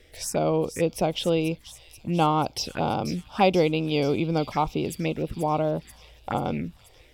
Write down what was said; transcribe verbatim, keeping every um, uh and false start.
So it's actually not um, hydrating you, even though coffee is made with water. Um,